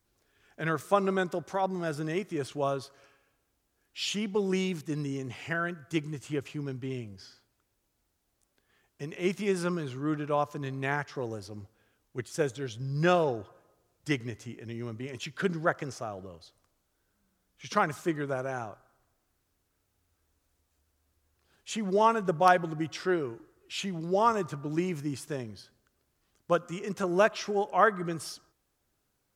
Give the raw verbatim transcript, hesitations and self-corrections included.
And her fundamental problem as an atheist was she believed in the inherent dignity of human beings. And atheism is rooted often in naturalism, which says there's no dignity in a human being. And she couldn't reconcile those. She's trying to figure that out. She wanted the Bible to be true. She wanted to believe these things. But the intellectual arguments